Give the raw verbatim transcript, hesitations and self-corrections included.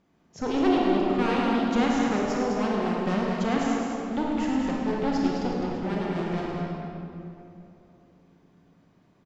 So even if we cry, we just console one another, just look through the photos we took with one another.